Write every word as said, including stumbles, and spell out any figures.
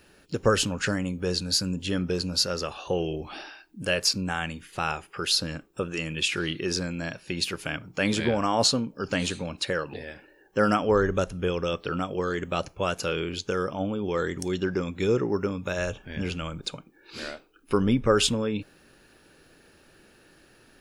the personal training business and the gym business as a whole, that's ninety-five percent of the industry is in that feast or famine. Things yeah. are going awesome or things are going terrible. Yeah. They're not worried about the build-up. They're not worried about the plateaus. They're only worried we're either doing good or we're doing bad, yeah. and there's no in-between. Right. For me personally,